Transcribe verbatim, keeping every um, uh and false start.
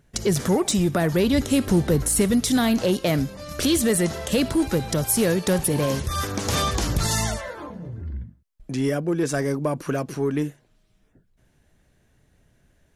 Is brought to you by Radio K Pulpit seven to nine a m. Please visit k pulpit dot co dot za. Ndiyabulisa ke kubaphulaphuli